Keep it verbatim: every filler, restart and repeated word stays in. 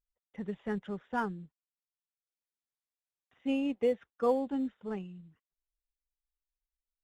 to the central sun. See this golden flame.